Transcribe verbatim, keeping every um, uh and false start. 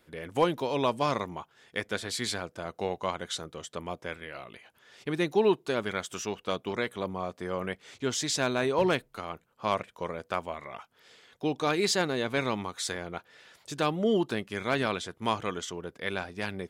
Voinko olla varma, että se sisältää K kahdeksantoista materiaalia? Ja miten kuluttajavirasto suhtautuu reklamaatioon, jos sisällä ei olekaan hardcore-tavaraa? Kuulkaa, isänä ja veronmaksajana, sitä on muutenkin rajalliset mahdollisuudet elää jännitteessä